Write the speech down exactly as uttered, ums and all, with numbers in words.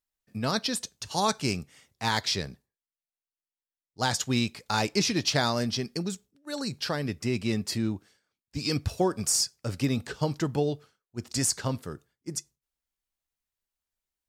not just talking action. Last week, I issued a challenge, and it was really trying to dig into the importance of getting comfortable with discomfort. It's